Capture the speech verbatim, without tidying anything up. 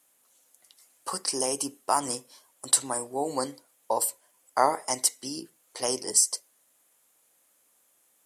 Put Lady Bunny onto my Woman of R and B playlist.